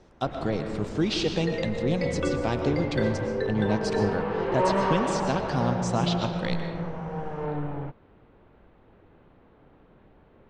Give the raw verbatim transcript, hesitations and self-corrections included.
Upgrade for free shipping and three hundred sixty-five day returns on your next order. That's quince.com slash upgrade.